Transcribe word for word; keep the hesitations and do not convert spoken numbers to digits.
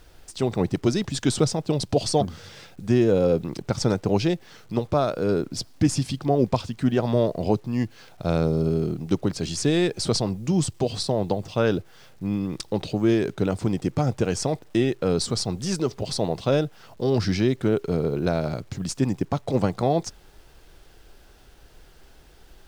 Qui ont été posées, puisque soixante et onze pour cent des euh, personnes interrogées n'ont pas euh, spécifiquement ou particulièrement retenu euh, de quoi il s'agissait. soixante-douze pour cent d'entre elles mm, ont trouvé que l'info n'était pas intéressante et euh, soixante-dix-neuf pour cent d'entre elles ont jugé que euh, la publicité n'était pas convaincante.